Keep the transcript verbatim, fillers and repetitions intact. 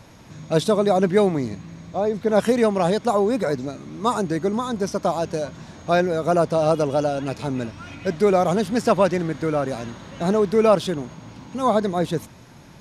اشتغل يعني بيوميه، هاي يمكن اخير يوم راح يطلع ويقعد ما عنده، يقول ما عنده استطاعت هاي الغلاء هذا الغلاء ان نتحمله. الدولار احنا ايش مستفادين من الدولار يعني؟ احنا والدولار شنو؟ احنا واحد معيشه